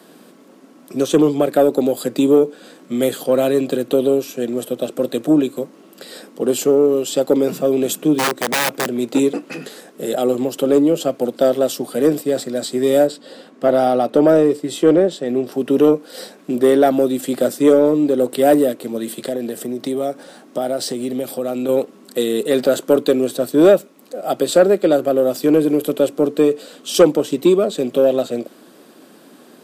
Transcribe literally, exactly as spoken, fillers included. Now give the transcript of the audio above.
Nos hemos marcado como objetivo mejorar entre todos en nuestro transporte público. Por eso se ha comenzado un estudio que va a permitir eh, a los mostoleños aportar las sugerencias y las ideas para la toma de decisiones en un futuro de la modificación de lo que haya que modificar en definitiva para seguir mejorando eh, el transporte en nuestra ciudad. A pesar de que las valoraciones de nuestro transporte son positivas en todas las encuestas,